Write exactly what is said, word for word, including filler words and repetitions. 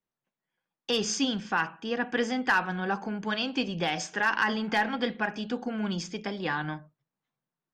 Essi infatti rappresentavano la componente di destra all'interno del Partito Comunista Italiano.